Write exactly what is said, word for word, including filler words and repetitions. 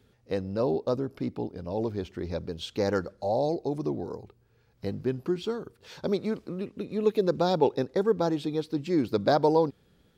And no other people in all of history have been scattered all over the world and been preserved. I mean, you, you look in the Bible and everybody's against the Jews. The Babylonians,